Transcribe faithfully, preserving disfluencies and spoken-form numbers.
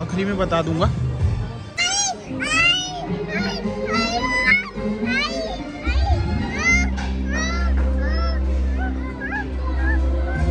आखिरी में बता दूंगा।